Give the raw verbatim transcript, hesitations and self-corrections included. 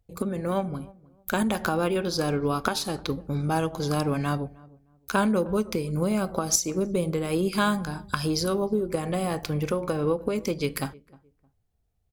ikumi n'omwe kandi akaba ari oruzaro rwa kashatu omu barikuzaarwa nabo. Kandi Obote niwe yakwasibwe ebendera y'ihanga aha izooba obu Uganda yatungire obugabe bw'okwetegyeka.